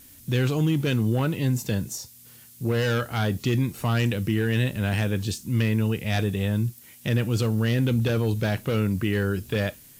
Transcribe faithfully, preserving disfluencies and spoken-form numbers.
there's only been one instance where I didn't find a beer in it and I had to just manually add it in. And it was a random Devil's Backbone beer that